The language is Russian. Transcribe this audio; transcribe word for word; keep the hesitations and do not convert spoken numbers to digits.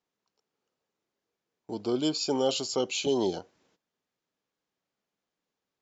удали все наши сообщения